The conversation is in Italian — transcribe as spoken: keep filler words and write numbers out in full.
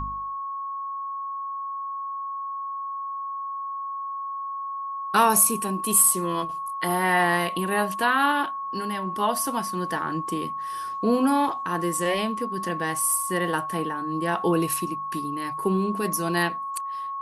Oh sì, tantissimo. Eh, in realtà non è un posto, ma sono tanti. Uno, ad esempio, potrebbe essere la Thailandia o le Filippine, comunque zone